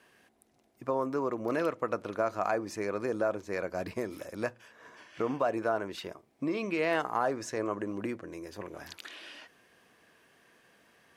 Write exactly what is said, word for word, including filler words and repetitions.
இப்போ வந்து ஒரு முனைவர் பட்டத்திற்காக ஆய்வு செய்கிறது எல்லாரும் செய்கிற காரியம் இல்லை இல்லை, ரொம்ப அரிதான விஷயம். நீங்கள் ஏன் ஆய்வு செய்யணும் அப்படின்னு முடிவு பண்ணீங்க சொல்லுங்களேன்.